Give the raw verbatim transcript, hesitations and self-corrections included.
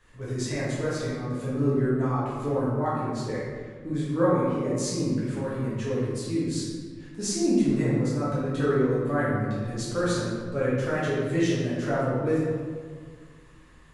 with his hands resting on the familiar, not foreign walking stick, whose growing he had seen before he enjoyed its use. The scene to him was not the material environment of his person, but a tragic vision that traveled with him.